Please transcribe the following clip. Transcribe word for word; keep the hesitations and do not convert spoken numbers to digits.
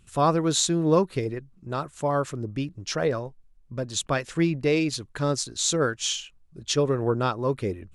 Father was soon located, not far from the beaten trail, but despite three days of constant search, the children were not located.